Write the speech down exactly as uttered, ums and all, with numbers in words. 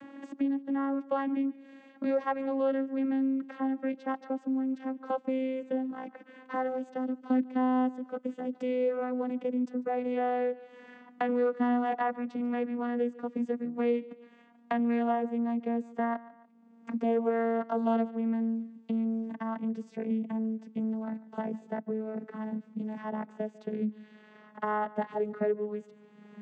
Sabrina and I were blinding. We were having a lot of women kind of reach out to us and wanting to have coffees and like, how do I start a podcast? I've got this idea, or I want to get into radio. And we were kind of like averaging maybe one of these coffees every week and realizing, I guess, that there were a lot of women in our industry and in the workplace that we were kind of, you know, had access to uh, that had incredible wisdom.